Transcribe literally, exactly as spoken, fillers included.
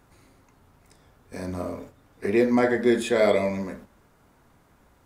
And uh, they didn't make a good shot on him.